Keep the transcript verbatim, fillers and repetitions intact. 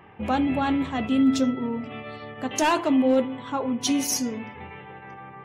banwan hadin jum'u, kata kamod ha'u Jisu.